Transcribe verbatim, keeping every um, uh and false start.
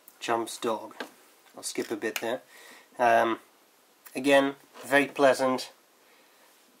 Jump's dog. I'll skip a bit there. Um, again, very pleasant.